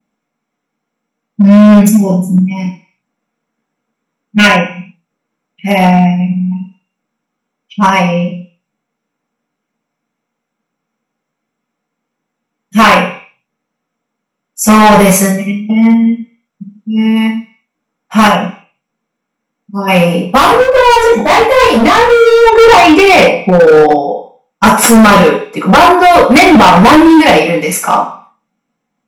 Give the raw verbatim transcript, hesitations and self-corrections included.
うーん、そうですね。はい。へえ。はい。はい。そうですね。ね。はい。はい。バンドはだいたい何人ぐらいで、こう、集まるっていうか、バンドメンバー何人ぐらいいるんですか？